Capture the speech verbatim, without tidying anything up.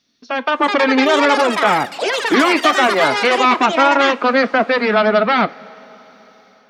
Esta etapa preliminar de la vuelta. Luis Ocaña, ¿qué va a pasar con esta serie? La de verdad.